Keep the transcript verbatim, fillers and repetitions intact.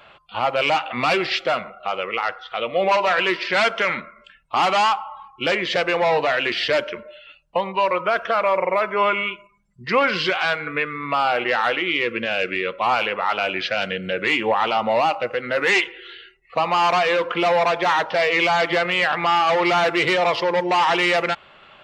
هذا لا ما يشتم، هذا بالعكس هذا مو موضع للشتم، هذا ليس بموضع للشتم. انظر ذكر الرجل جزءا مما لعلي بن أبي طالب على لسان النبي وعلى مواقف النبي، فما رأيك لو رجعت إلى جميع ما أولى به رسول الله علي بن